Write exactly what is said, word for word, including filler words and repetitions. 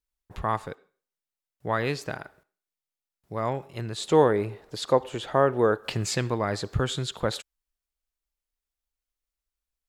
profit. Why is that? Well, in the story, the sculptor's hard work can symbolize a person's quest